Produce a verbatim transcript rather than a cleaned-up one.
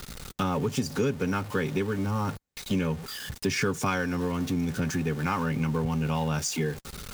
uh, which is good, but not great. They were not, you know, the surefire number one team in the country. They were not ranked number one at all last year.